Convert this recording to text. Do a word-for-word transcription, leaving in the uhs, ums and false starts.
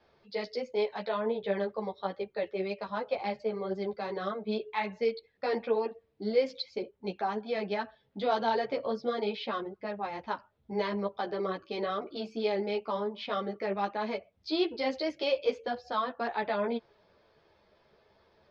Justice ने attorney general को मुखातिब करते हुए कहा कि ऐसे मुल्जिम का नाम भी एग्जिट कंट्रोल लिस्ट से निकाल दिया गया जो अदालत उज़्मा ने शामिल करवाया था। नए मुकदमात के नाम ई सी एल में कौन शामिल करवाता है? चीफ जस्टिस के इस तफसार पर अटॉर्नी